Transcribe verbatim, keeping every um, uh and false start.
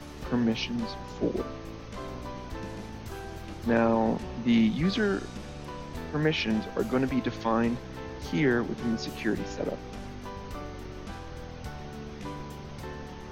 permissions for. Now, the user permissions are going to be defined here within the security setup.